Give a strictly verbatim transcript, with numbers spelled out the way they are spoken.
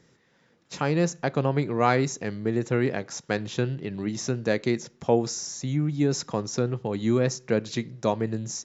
China's economic rise and military expansion in recent decades pose serious concern for U S strategic dominance